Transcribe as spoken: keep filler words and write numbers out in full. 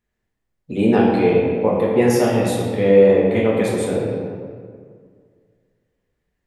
Lina, ¿qué, por qué piensas eso? ¿Qué, qué es lo que sucede?